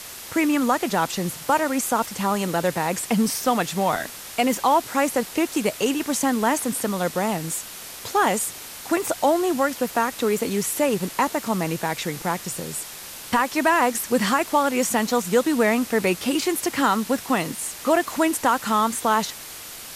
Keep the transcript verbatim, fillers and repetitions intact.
premium luggage options, buttery soft Italian leather bags, and so much more. And is all priced at fifty to eighty percent less than similar brands. Plus, Quince only works with factories that use safe and ethical manufacturing practices. Pack your bags with high-quality essentials you'll be wearing for vacations to come with Quince. Go to quince.com slash